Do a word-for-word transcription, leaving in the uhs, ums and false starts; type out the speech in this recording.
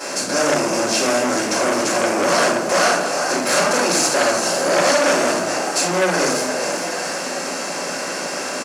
It's building in January twenty twenty-one, but the company started planning to nearly